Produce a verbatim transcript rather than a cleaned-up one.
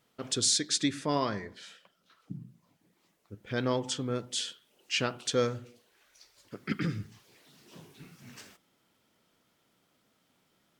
Chapter sixty-five, the penultimate chapter.